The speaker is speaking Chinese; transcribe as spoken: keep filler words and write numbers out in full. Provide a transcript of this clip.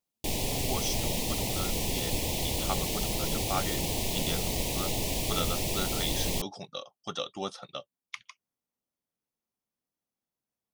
或使用不同的语言，以它们不同的蒸发率并且呃获得的丝可以是扭孔的或者多层的。